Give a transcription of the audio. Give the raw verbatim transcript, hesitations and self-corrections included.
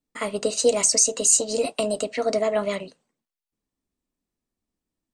avait défié la société civile, elle n'était plus redevable envers lui.